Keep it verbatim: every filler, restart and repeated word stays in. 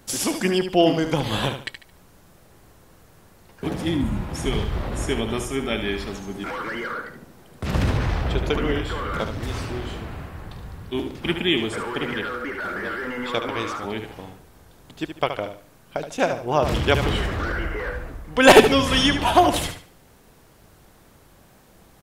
Сука, не полный дамаг. Окей, все, Сева, до свидания сейчас будет. Что ты говоришь? Как не слышу. Припри его, припри. Сейчас происходит. Типа пока. Хотя, ладно, я пушу. Блять, ну заебался!